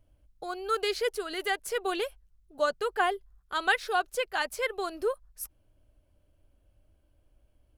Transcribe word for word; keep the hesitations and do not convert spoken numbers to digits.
অন্য দেশে চলে যাচ্ছে বলে গতকাল আমার সবচেয়ে কাছের বন্ধু